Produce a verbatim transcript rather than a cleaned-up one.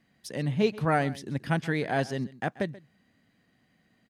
and hate crimes in the country as an epidemic.